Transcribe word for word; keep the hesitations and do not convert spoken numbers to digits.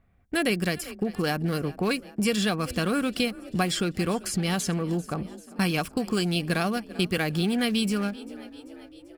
Надо играть в куклы одной рукой, держа во второй руке большой пирог с мясом и луком. А я в куклы не играла и пироги ненавидела.